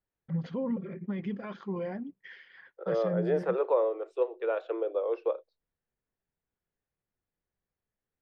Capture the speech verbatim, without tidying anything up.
الموتور ما يجيب اخره يعني. اه عايزين عشان يسلكوا على نفسهم كده عشان ما يضيعوش وقت.